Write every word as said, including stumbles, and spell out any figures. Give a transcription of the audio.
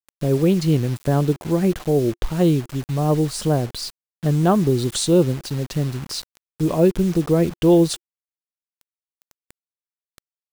They went in and found a great hall paved with marble slabs, and numbers of servants in attendance, who opened the great doors